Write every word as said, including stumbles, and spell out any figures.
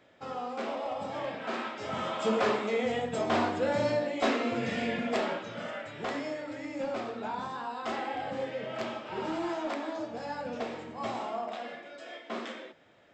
To the end of my journey, we realize, ooh, that is hard.